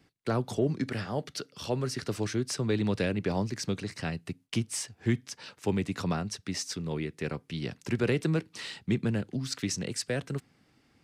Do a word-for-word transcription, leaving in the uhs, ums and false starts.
Glaukom überhaupt, kann man sich davor schützen und welche moderne Behandlungsmöglichkeiten gibt es heute von Medikamenten bis zu neuen Therapien? Darüber reden wir mit einem ausgewiesenen Experten.